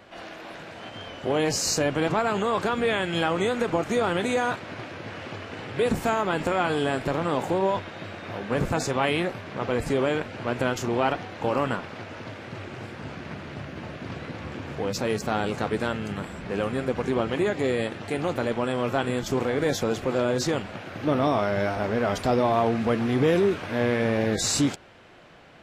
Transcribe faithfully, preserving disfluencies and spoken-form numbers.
Pues se prepara un nuevo cambio en la Unión Deportiva Almería. Berza va a entrar al terreno de juego. O Berza se va a ir, me ha parecido ver, va a entrar en su lugar Corona. Pues ahí está el capitán de la Unión Deportiva Almería. ¿Qué, qué nota le ponemos, Dani, en su regreso después de la lesión? No, no, eh, a ver, ha estado a un buen nivel. Eh, sí.